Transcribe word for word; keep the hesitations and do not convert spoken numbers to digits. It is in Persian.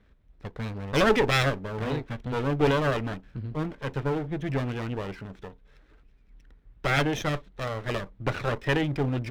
تا پایین مونده. حالا اوکی به هر حال به عنوان گلر آلمان اون اتفاقی که تو جام جهانی براشون افتاد بعدش حالا به خاطر اینکه اونو